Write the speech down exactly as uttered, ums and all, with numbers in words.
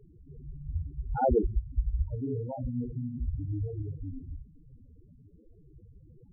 عادل